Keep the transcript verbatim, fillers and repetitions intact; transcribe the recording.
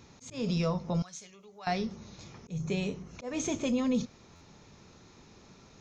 serio como es el Uruguay, este, que a veces tenía una historia